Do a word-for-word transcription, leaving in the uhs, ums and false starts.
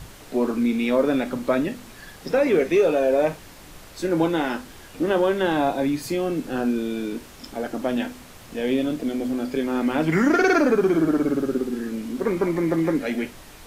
por mini horda en la campaña. Está divertido, la verdad. Es una buena una buena adición al, a la campaña. Ya vieron, tenemos una stream nada más. Ay, güey.